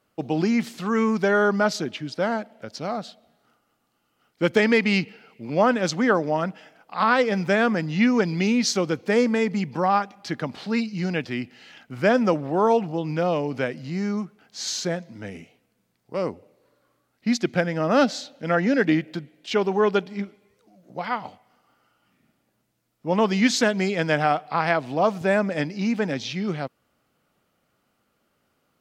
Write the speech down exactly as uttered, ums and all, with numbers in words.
will believe through their message. Who's that? That's us. That they may be one as we are one, I and them and you and me, so that they may be brought to complete unity. Then the world will know that you sent me. Whoa. He's depending on us and our unity to show the world that, he, wow. Well, know that you sent me and that I have loved them, and even as you have